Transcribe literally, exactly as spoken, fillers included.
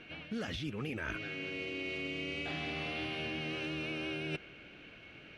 La Gironina.